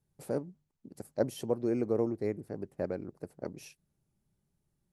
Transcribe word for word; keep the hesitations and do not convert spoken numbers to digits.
فاهم؟ ما تفهمش برضو ايه اللي جراله تاني، فاهم؟ اتهبل، ما تفهمش.